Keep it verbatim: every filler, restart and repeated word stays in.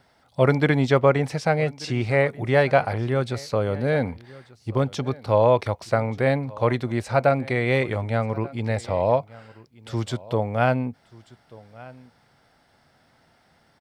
어른들은 잊어버린 세상의 지혜 우리 아이가 알려줬어요는 이번 주부터 격상된 거리두기 사 단계의 영향으로 인해서 두 주 동안